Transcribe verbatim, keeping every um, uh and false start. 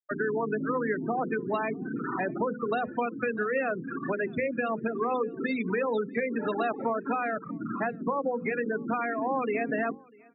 One of the earlier caution flags and pushed the left front fender in. When they came down pit road, Steve Mill, who changes the left front tire, had trouble getting the tire on. He had to have